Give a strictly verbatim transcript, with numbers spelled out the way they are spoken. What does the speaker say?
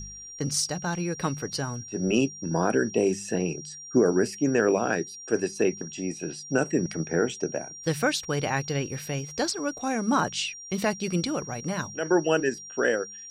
and step out of your comfort zone. To meet modern-day saints who are risking their lives for the sake of Jesus, nothing compares to that. The first way to activate your faith doesn't require much. In fact, you can do it right now. Number one is prayer.